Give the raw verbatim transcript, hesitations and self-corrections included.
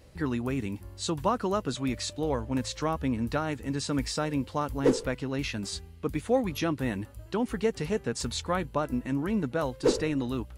eagerly waiting, so buckle up as we explore when it's dropping and dive into some exciting plotline speculations. But before we jump in, don't forget to hit that subscribe button and ring the bell to stay in the loop.